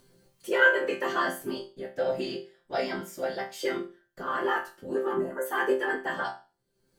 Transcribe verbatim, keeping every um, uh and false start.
अत्यानन्दितः अस्मि यतोहि वयं स्वलक्ष्यं कालात् पूर्वमेव साधितवन्तः।